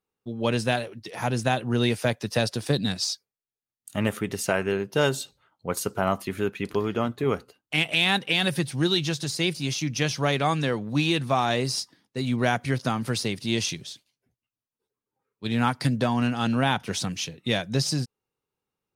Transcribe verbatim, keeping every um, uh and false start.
what is that? How does that really affect the test of fitness? And if we decide that it does, what's the penalty for the people who don't do it? And, and, and if it's really just a safety issue, just write on there, we advise that you wrap your thumb for safety issues. We do not condone an unwrapped or some shit. Yeah, this is